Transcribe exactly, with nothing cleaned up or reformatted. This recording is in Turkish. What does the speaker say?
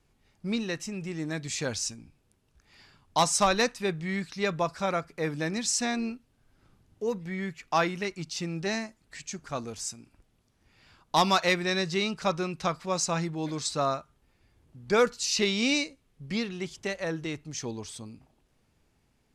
milletin diline düşersin. Asalet ve büyüklüğe bakarak evlenirsen o büyük aile içinde küçük kalırsın. Ama evleneceğin kadın takva sahibi olursa dört şeyi birlikte elde etmiş olursun.